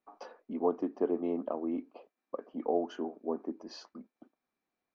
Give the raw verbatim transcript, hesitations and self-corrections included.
He wanted to remain awake, but he also wanted to sleep.